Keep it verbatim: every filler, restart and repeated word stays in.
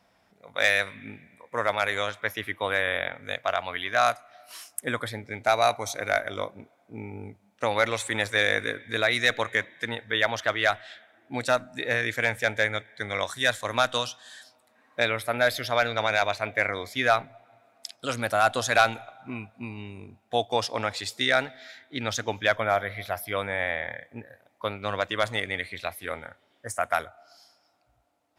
eh, programario específico de, de, para movilidad. Y lo que se intentaba pues, era lo, mm, promover los fines de, de, de la I D E porque veíamos que había mucha eh, diferencia entre tecnologías, formatos. Eh, los estándares se usaban de una manera bastante reducida. Los metadatos eran mm, pocos o no existían y no se cumplía con la legislación, eh, con normativas ni, ni legislación estatal.